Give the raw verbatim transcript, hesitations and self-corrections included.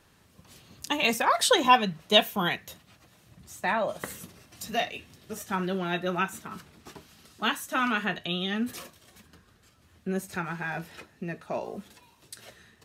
Okay, so I actually have a different stylus today. This time than one I did last time. Last time I had Anne, and this time I have Nicole.